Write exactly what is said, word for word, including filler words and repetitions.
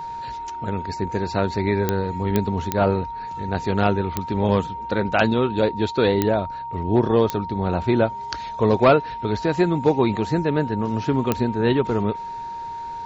bueno, el que esté interesado en seguir el movimiento musical nacional de los últimos treinta años, yo, yo estoy ahí ya, Los Burros, el último de la fila, con lo cual lo que estoy haciendo un poco inconscientemente, no, no soy muy consciente de ello, pero me,